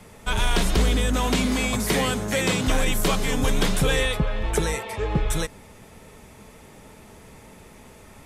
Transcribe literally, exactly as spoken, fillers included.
It only means okay. one thing, you ain't fucking with the click. Click, click.